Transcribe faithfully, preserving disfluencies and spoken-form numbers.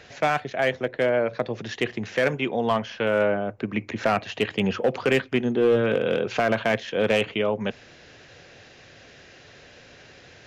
De vraag is eigenlijk, uh, het gaat over de stichting Ferm, die onlangs uh, publiek-private stichting is opgericht binnen de uh, veiligheidsregio met